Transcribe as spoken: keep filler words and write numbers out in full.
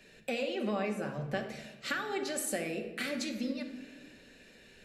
Em voz alta, how would you say adivinha?